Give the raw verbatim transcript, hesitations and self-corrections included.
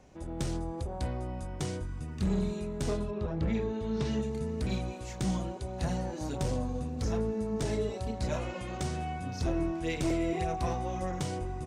People and music, each one has a voice. Some play guitar, and some play a harp.